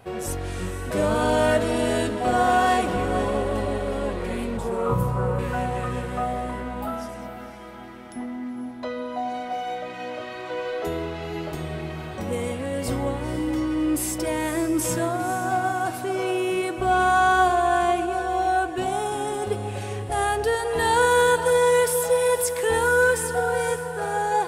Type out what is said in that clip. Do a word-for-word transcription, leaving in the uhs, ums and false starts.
guarded by your angel friends. There's one stand softly by your bed, and another sits close with